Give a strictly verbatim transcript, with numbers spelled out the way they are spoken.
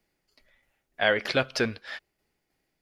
Eric Clapton